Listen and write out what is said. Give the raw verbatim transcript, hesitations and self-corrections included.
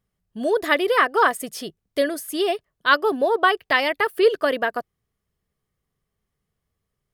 ମୁଁ ଧାଡ଼ିରେ ଆଗ ଆସିଛି, ତେଣୁ ସିଏ ଆଗ ମୋ ବାଇକ୍ ଟାୟାର୍‌ଟା ଫିଲ୍ କରିବା କଥା ।